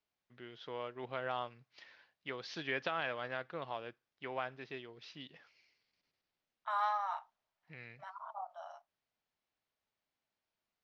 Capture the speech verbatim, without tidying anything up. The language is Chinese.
比如说如何让有视觉障碍的玩家更好的游玩这些游戏。啊，嗯，蛮好的。